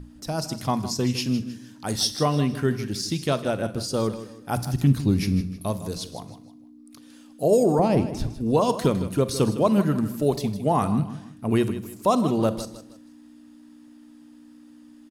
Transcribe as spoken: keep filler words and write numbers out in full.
fantastic conversation. I strongly encourage you to seek out that episode after the conclusion of this one. All right, welcome to episode one forty-one, and we have a fun little episode.